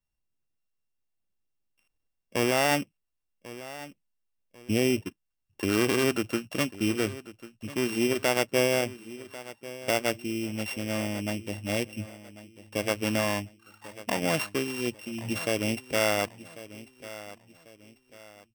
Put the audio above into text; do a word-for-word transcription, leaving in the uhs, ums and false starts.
Olá, olá, e aí? Tudo, tudo tranquilo. Inclusive, eu tava até, tava aqui mexendo na internet, tava vendo algumas coisas aqui diferentes pra,